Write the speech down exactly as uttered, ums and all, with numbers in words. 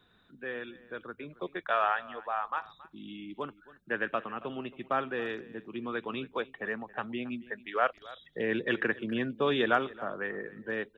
del, del recinto, que cada año va a más. Y bueno, desde el Patronato Municipal de, de Turismo de Conil, pues queremos también incentivar el, el crecimiento y el alza de, de,